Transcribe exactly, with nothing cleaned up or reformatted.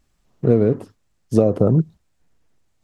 Evet. Zaten.